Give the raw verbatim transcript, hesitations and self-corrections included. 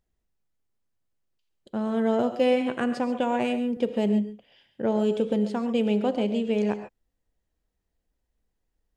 Ờ, rồi ok, ăn xong cho em chụp hình. Rồi chụp hình xong thì mình có thể đi về lại.